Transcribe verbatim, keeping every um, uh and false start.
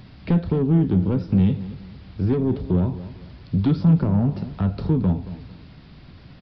quatre rue de Bresnay, zéro trois, deux cent quarante à Treban.